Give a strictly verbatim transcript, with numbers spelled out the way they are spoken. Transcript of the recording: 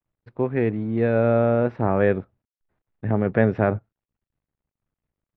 Escogerías, a ver, déjame pensar.